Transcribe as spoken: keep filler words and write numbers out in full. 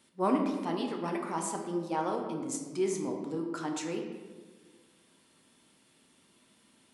Won't it be funny to run across something yellow in this dismal blue country?